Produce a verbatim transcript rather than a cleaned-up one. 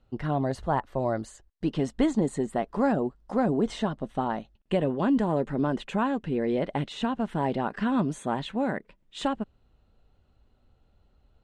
commerce platforms. Because businesses that grow, grow with Shopify. Get a one dollar per month trial period at shopify dot com slash work. Shopify.